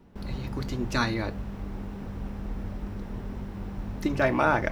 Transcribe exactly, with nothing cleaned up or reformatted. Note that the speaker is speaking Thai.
ไอ้เหี้ยกูจริงใจอะจริงใจมากอะ